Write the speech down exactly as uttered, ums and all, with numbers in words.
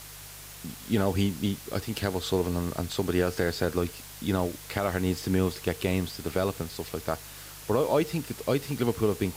you know, he, he I think Kev O'Sullivan and, and somebody else there said, like, you know, Kelleher needs to move to get games to develop and stuff like that. But I, I think I think Liverpool have been